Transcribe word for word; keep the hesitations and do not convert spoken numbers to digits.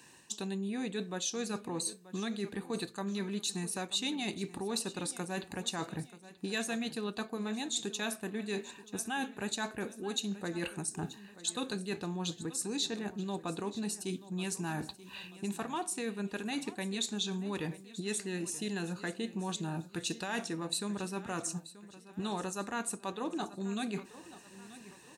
что на нее идет большой запрос. Многие приходят ко мне в личные сообщения и просят рассказать про чакры. И я заметила такой момент, что часто люди знают про чакры очень поверхностно. Что-то где-то, может быть, слышали, но подробностей не знают. Информации в интернете, конечно же, море. Если сильно захотеть, можно почитать и во всем разобраться. Но разобраться подробно у многих